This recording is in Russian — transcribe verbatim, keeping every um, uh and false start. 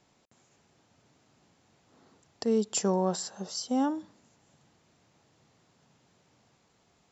ты че совсем